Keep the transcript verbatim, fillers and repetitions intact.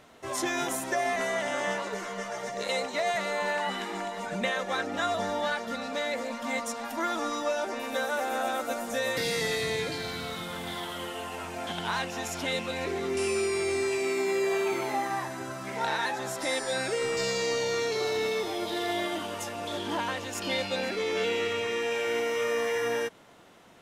To stand, and yeah, now I know I can make it through another day. I just can't believe, I just can't believe it, I just can't believe